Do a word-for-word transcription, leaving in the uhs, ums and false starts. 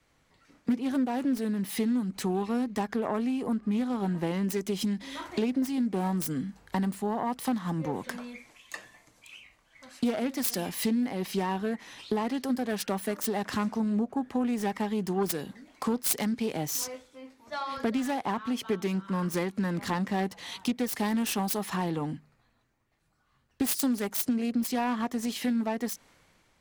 Mit ihren beiden Söhnen Finn und Tore, Dackel Olli und mehreren Wellensittichen leben sie in Börnsen, einem Vorort von Hamburg. Ihr ältester, Finn, elf Jahre, leidet unter der Stoffwechselerkrankung Mukopolysacharidose, kurz M P S. Bei dieser erblich bedingten und seltenen Krankheit gibt es keine Chance auf Heilung. Bis zum sechsten Lebensjahr hatte sich Finn weitestgehend